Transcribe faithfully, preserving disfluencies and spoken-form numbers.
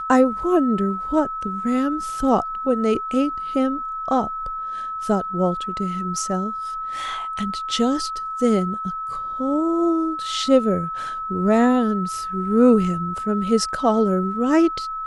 I wonder what the rams thought when they ate him up, thought Walter to himself, and just then a cold shiver ran through him from his collar right